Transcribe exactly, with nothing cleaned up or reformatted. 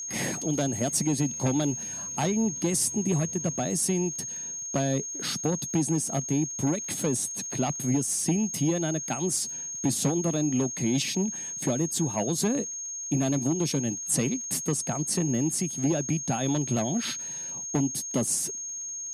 und ein herzliches Willkommen allen Gästen, die heute dabei sind bei Sportbusiness Punkt at Breakfast Club. Wir sind hier in einer ganz besonderen Location für alle zu Hause in einem wunderschönen Zelt. Das Ganze nennt sich V I P Diamond Lounge und das